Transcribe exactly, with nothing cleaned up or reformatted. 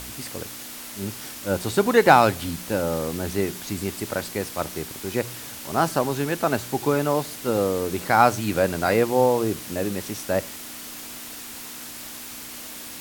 Získali. Hmm. Co se bude dál dít mezi příznivci pražské Sparty? Protože ona samozřejmě, ta nespokojenost vychází ven najevo, nevím, jestli jste